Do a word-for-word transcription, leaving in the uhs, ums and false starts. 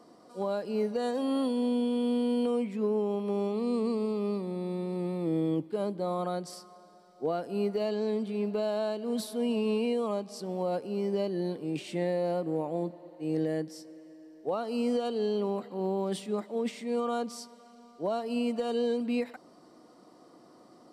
وإذا النجوم انكدرت وإذا الجبال سيرت وإذا الإشار عطلت وإذا الوحوش حشرت وإذا البحار